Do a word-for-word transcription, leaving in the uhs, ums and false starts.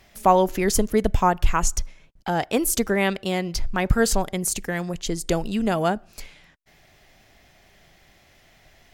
Follow Fierce and Free the podcast uh, Instagram and my personal Instagram, which is Don't You Noah.